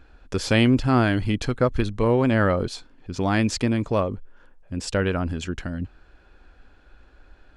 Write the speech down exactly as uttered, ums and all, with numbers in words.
At the same time, he took up his bow and arrows, his lion skin and club, and started on his return.